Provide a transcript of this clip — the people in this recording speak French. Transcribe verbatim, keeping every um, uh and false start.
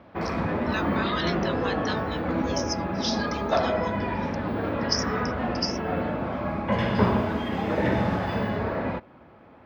La parole est à Madame la ministre pour soutenir l'amendement numéro deux cent trente-cinq.